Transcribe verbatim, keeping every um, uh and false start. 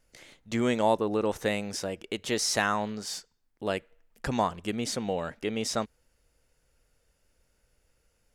doing all the little things. Like, it just sounds like, come on, give me some more. Give me some.